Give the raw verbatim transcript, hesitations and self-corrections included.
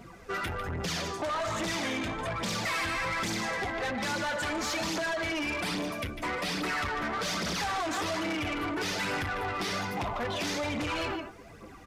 或许你不敢表达真心的你，告诉你，我快去为你。